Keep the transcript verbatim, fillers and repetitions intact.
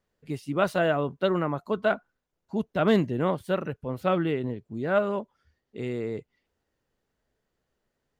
que si vas a adoptar una mascota, justamente, ¿no? Ser responsable en el cuidado, eh,